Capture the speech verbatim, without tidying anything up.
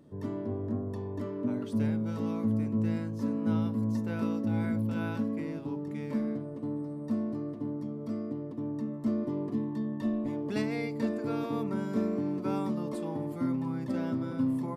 Haar stem belooft intense nacht, stelt haar vraag keer op keer. In bleke dromen wandelt onvermoeid aan me voor.